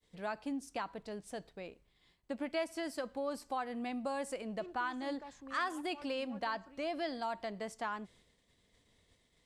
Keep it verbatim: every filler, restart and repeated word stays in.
Rakhine capital Satwe. The protesters opposed foreign members in the panel as they claimed that they will not understand